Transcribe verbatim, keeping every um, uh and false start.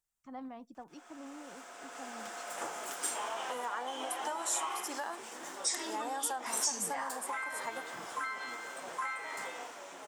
كلام معاكي. طب ايه كلميني، ايه ايه كمان؟ آه، على المستوى الشخصي بقى، يعني أنا مثلا حاسة حاسة إن أنا بفكر في حاجات